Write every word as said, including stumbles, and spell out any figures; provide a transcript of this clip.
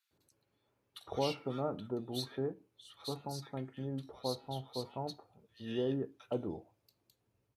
trois chemin de Brouchet, soixante-cinq mille trois cent soixante Vieille-Adour